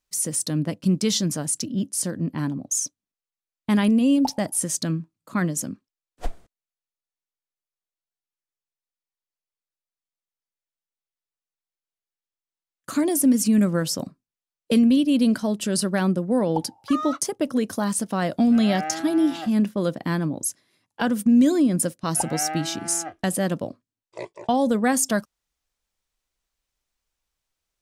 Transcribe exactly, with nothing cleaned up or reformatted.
system that conditions us to eat certain animals. And I named that system carnism. Carnism is universal. In meat-eating cultures around the world, people typically classify only a tiny handful of animals out of millions of possible species as edible. All the rest are